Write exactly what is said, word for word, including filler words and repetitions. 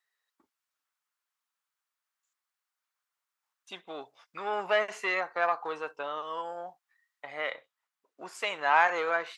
Tipo, não vai ser aquela coisa tão... É, o cenário, eu acho